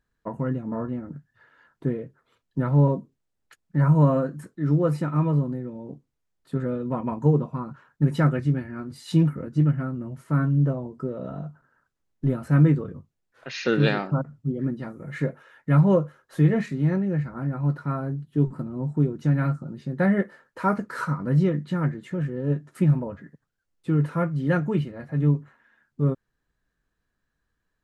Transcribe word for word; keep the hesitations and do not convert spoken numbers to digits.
或者两包这样的。对，然后然后如果像 Amazon 那种就是网网购的话，那个价格基本上新盒基本上能翻到个两三倍左右。是这样。就是它原本价格是，然后随着时间那个啥，然后它就可能会有降价的可能性，但是它的卡的价价值确实非常保值，就是它一旦贵起来，它就